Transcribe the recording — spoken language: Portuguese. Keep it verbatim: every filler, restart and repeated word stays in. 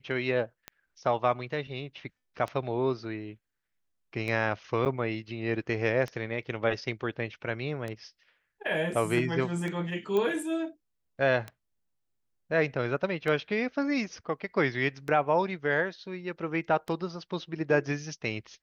eu ia salvar muita gente, ficar famoso e ganhar fama e dinheiro terrestre, né? Que não vai ser importante pra mim, mas É, se você talvez pode eu. fazer qualquer coisa. É, é, então, exatamente. Eu acho que eu ia fazer isso, qualquer coisa. Eu ia desbravar o universo e aproveitar todas as possibilidades existentes.